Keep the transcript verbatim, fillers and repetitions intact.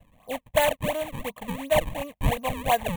उपकार करून सुखविंदर सिंग ॲल्बम वाजव.